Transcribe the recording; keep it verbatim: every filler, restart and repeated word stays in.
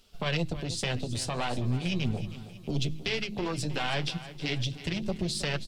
quarenta por cento do salário mínimo, o de periculosidade é de trinta por cento